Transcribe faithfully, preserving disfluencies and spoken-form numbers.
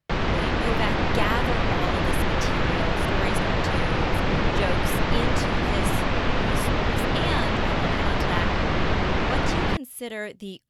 Novak gathered all of this material, stories, cartoons, jokes into this resource. And I want to add on to that, what do you consider the